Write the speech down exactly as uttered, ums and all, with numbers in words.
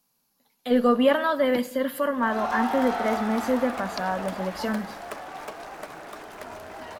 El gobierno debe ser formado antes de tres meses de pasadas las elecciones.